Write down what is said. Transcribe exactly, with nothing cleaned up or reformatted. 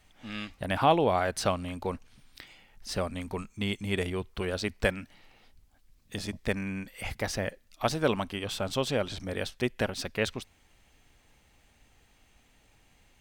Mm. Ja ne haluaa, että se on, niin kuin, se on niin kuin niiden juttu. Ja sitten, ja sitten ehkä se asetelmakin jossain sosiaalisessa mediassa, Twitterissä keskustelu,